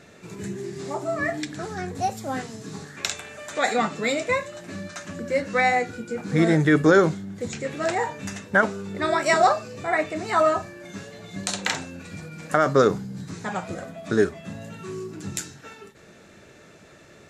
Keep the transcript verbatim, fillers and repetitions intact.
What one? I want this one. What, you want green again? You did red, you did blue. He didn't do blue. Did you do blue yet? Nope. You don't want yellow? Alright, give me yellow. How about blue? How about blue? Blue.